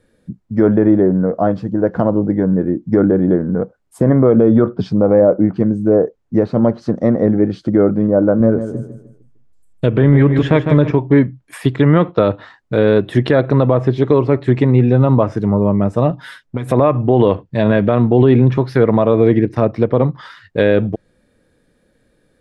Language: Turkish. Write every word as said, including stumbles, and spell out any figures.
gölleriyle ünlü. Aynı şekilde Kanada'da gölleri, gölleriyle ünlü. Senin böyle yurt dışında veya ülkemizde yaşamak için en elverişli gördüğün yerler neresi? Ya benim yurt dışı hakkında çok bir fikrim yok da e, Türkiye hakkında bahsedecek olursak Türkiye'nin illerinden bahsedeyim o zaman ben sana. Mesela Bolu. Yani ben Bolu ilini çok seviyorum. Arada da gidip tatil yaparım. E,